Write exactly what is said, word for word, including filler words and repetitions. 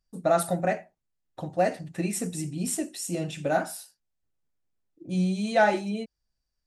Braço compre- completo, tríceps e bíceps e antebraço. E aí